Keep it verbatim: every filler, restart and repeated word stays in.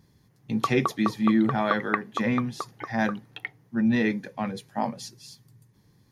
In Catesby's view, however, James had reneged on his promises.